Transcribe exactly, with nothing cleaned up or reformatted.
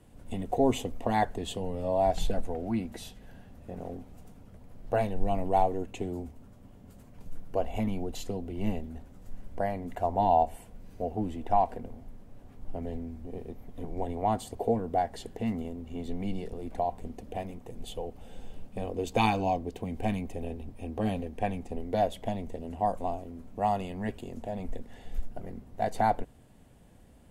in the course of practice over the last several weeks, you know, Brandon run a route or two, but Henne would still be in. Brandon come off. Well, who's he talking to? I mean, it, it, when he wants the quarterback's opinion, he's immediately talking to Pennington. So, you know, there's dialogue between Pennington and, and Brandon, Pennington and Best, Pennington and Hartline, Ronnie and Ricky and Pennington. I mean, that's happening.